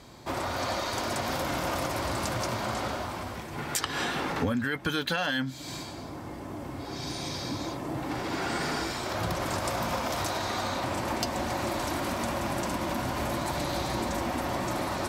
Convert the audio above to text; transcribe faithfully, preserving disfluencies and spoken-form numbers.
One drip at a time.